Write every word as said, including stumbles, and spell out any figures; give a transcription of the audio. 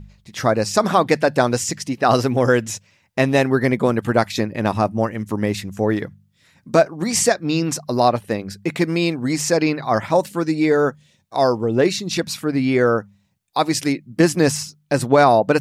to try to somehow get that down to sixty thousand words. And then we're going to go into production and I'll have more information for you. But reset means a lot of things. It could mean resetting our health for the year, our relationships for the year, obviously business as well. But